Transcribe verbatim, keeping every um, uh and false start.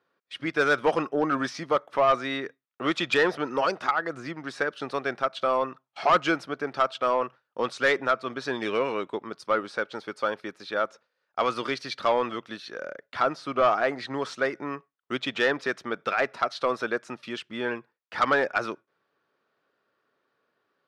spielt er seit Wochen ohne Receiver quasi. Richie James mit neun Targets, sieben Receptions und den Touchdown. Hodgins mit dem Touchdown. Und Slayton hat so ein bisschen in die Röhre geguckt mit zwei Receptions für zweiundvierzig Yards. Aber so richtig trauen, wirklich, äh, kannst du da eigentlich nur Slayton. Richie James jetzt mit drei Touchdowns der letzten vier Spielen. Kann man, also,